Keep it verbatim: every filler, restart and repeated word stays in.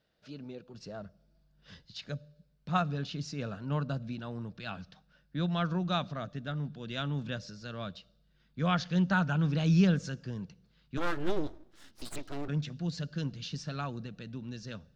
Ieri, miercuri seara. Zice că Pavel și Sila n-au dat vina unul pe altul. Eu m-aș ruga, frate, dar nu pot, ea nu vrea să se roage. Eu aș cânta, dar nu vrea el să cânte. Eu nu, zice că au început să cânte și să laude pe Dumnezeu.